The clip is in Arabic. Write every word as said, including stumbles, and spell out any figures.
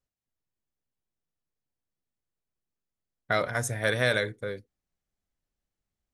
أو هسهلها لك طيب.